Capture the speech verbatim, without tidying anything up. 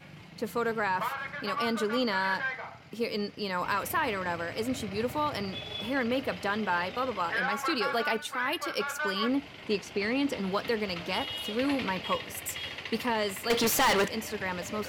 to photograph, you know, Angelina here in, you know, outside or whatever. Isn't she beautiful? And hair and makeup done by blah, blah, blah in my studio. Like, I try to explain the experience and what they're going to get through my posts. Because, like you said, with Instagram, it's most